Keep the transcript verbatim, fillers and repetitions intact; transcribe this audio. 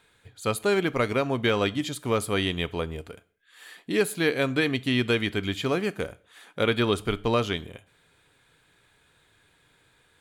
составили программу биологического освоения планеты. Если эндемики ядовиты для человека, родилось предположение,